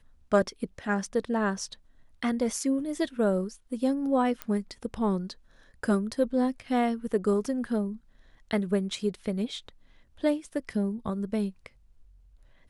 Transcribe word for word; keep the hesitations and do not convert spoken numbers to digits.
But it passed at last, and as soon as it rose the young wife went to the pond, combed her black hair with a golden comb, and when she had finished, placed the comb on the bank.